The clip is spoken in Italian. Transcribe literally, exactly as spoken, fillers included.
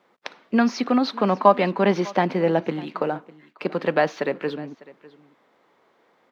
Non si conoscono copie ancora esistenti della pellicola, che potrebbe essere presumib